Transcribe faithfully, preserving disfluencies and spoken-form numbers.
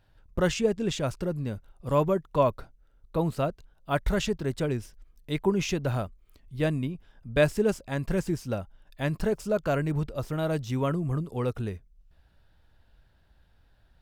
प्रशियातील शास्त्रज्ञ Robert Koch कंसात अठराशे त्रेचाळीस एकोणीसशे दहा यांनी बॅसिलस ॲन्थ्रॅसिसला अँथ्रॅक्सला कारणीभूत असणारा जिवाणू म्हणून ओळखले.